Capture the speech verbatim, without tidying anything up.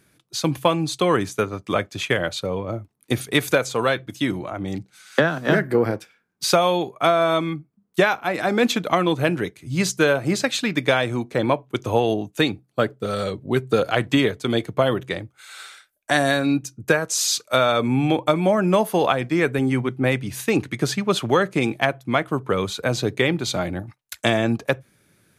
some fun stories that I'd like to share. So uh, if if that's all right with you, I mean, yeah, yeah, yeah go ahead. So um, yeah, I, I mentioned Arnold Hendrick. He's the he's actually the guy who came up with the whole thing, like the with the idea to make a pirate game. And that's a, mo- a more novel idea than you would maybe think, because he was working at Microprose as a game designer. And at